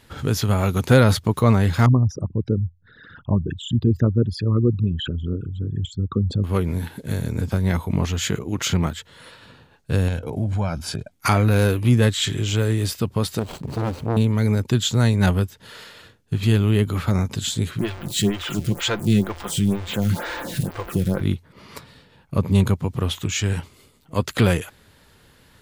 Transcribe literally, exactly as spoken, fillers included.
wezwała go teraz, pokonaj Hamas, a potem odejdź. Czyli to jest ta wersja łagodniejsza, że, że jeszcze do końca wojny Netanjahu może się utrzymać u władzy. Ale widać, że jest to postać coraz mniej magnetyczna i nawet wielu jego fanatycznych wielbicieli, którzy poprzednie jego posunięcia popierali, od niego po prostu się odkleja.